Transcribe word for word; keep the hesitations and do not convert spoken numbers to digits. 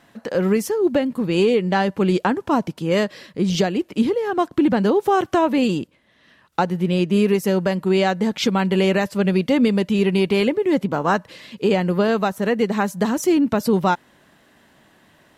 Reserve බැංකුවේ ණයපොලි අනුපාතිකය යලිත් ඉහළ යාමක් පිළිබඳව වාර්තා වෙයි. අද දිනේදී රිසර්ව් බැංකුවේ අධ්‍යක්ෂ මණ්ඩලයේ රැස්වන විට මෙම තීරණයට එළඹෙනු ඇති බවත් ඒ අනුව වසර දෙදහස් දහසයෙන් පසු